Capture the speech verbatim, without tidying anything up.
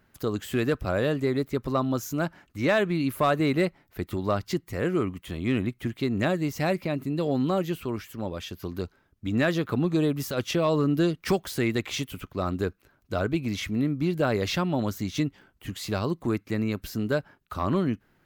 haftalık sürede paralel devlet yapılanmasına, diğer bir ifadeyle Fethullahçı terör örgütüne yönelik Türkiye'nin neredeyse her kentinde onlarca soruşturma başlatıldı. Binlerce kamu görevlisi açığa alındı, çok sayıda kişi tutuklandı. Darbe girişiminin bir daha yaşanmaması için Türk Silahlı Kuvvetleri'nin yapısında kanun